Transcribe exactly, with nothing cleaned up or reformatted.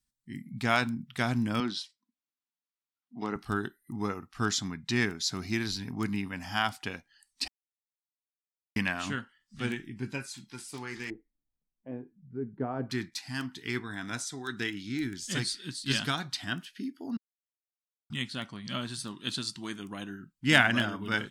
God, God knows what a per, what a person would do, so He doesn't wouldn't even have to, you know. Sure. But it, but that's that's the way they. Uh, the God did tempt Abraham. That's the word they use. It's, it's like, it's, does yeah. God tempt people? Yeah, exactly. No, it's just a, it's just the way the writer. Yeah, I know, but